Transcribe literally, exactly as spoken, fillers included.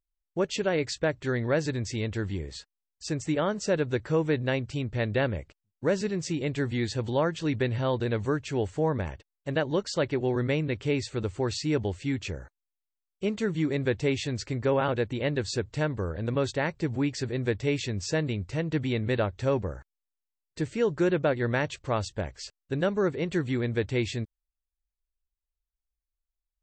What should I expect during residency interviews? Since the onset of the COVID nineteen pandemic, residency interviews have largely been held in a virtual format, and that looks like it will remain the case for the foreseeable future. Interview invitations can go out at the end of September, and the most active weeks of invitation sending tend to be in mid-October. To feel good about your match prospects, the number of interview invitations